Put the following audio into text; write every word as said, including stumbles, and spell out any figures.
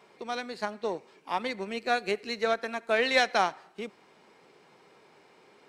तुम्हाला मी सांगतो, आम्ही भूमिका घेतली जेव्हा त्यांना कळली आता ही